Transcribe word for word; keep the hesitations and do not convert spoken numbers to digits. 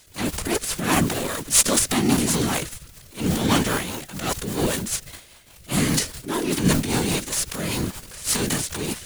and Fritz were on board, still spending his life in wandering about the woods, and not even the beauty of the spring soothed his grief.